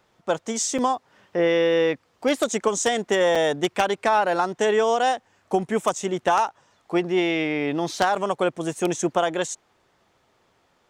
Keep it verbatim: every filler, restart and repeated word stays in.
apertissimo, e questo ci consente di caricare l'anteriore con più facilità, quindi non servono quelle posizioni super aggressive.